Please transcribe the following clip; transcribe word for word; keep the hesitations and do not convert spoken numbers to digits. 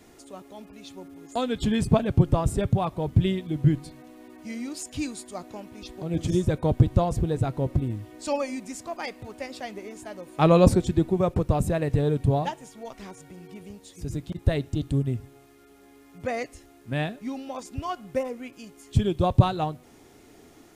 to accomplish purpose. On n'utilise pas les potentiels pour accomplir le but. You use skills to accomplish purpose. On utilise des compétences pour les accomplir. So when you discover a potential in the inside of you, alors lorsque tu découvres un potentiel à l'intérieur de toi, that is what has been given to you. C'est ce qui t'a été donné. But mais you must not bury it. Tu ne dois pas l'en